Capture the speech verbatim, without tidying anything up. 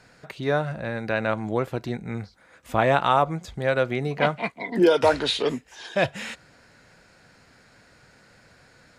hier in deinem wohlverdienten Feierabend, mehr oder weniger. Ja, danke schön.